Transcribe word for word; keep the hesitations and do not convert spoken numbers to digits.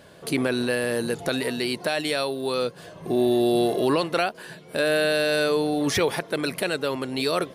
كيما ايطاليا ولندرا وجاو حتى من كندا ومن نيويورك